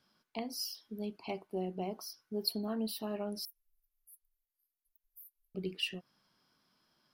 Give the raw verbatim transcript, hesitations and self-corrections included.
As they packed their bags, the tsunami sirens sounded on the oblique shore.